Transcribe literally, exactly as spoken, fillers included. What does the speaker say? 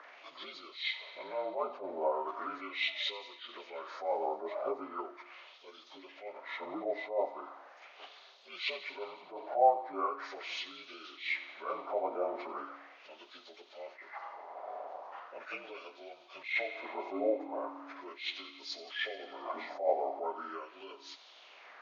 The grievous, and now likewise are the grievous servitude of thy father and his heavy yoke that he put upon us, and we will serve thee. And he said to them, Depart yet for three days, then come again to me. And the people departed. And King Rehoboam consulted with the old man who had stayed before Solomon his father where he had lived.